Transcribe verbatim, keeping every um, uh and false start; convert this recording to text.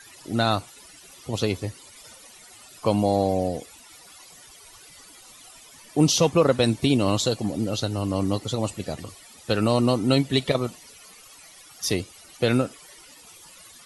una, ¿cómo se dice? Como un soplo repentino, no sé cómo, no sé, no, no, no sé cómo explicarlo, pero no, no, no implica, sí, pero no,